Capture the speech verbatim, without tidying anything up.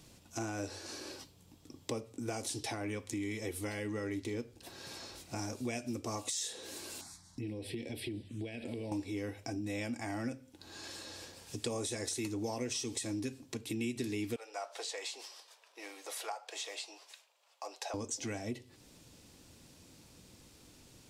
Uh, but that's entirely up to you. I very rarely do it. Uh, wet in the box, you know, if you if you wet along here and then iron it, it does actually, the water soaks into it, but you need to leave it in that position, you know, the flat position, until it's dried.